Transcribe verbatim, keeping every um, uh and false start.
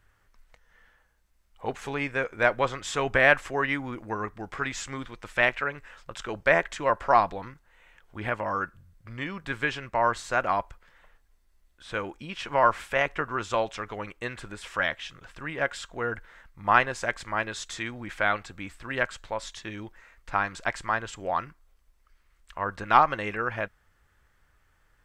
Hopefully that, that wasn't so bad for you. We're, we're pretty smooth with the factoring. Let's go back to our problem. We have our new division bar set up. So each of our factored results are going into this fraction. The three x squared minus x minus two we found to be three x plus two times x minus one. Our denominator had